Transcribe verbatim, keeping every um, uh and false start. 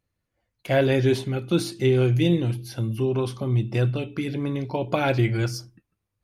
Kelerius metus ėjo Vilniaus cenzūros komiteto pirmininko pareigas.